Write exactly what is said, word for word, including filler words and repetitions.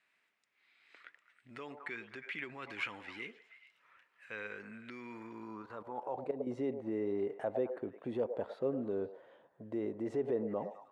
Donc, euh, depuis le mois de janvier, euh, nous avons organisé des, avec plusieurs personnes euh, des, des événements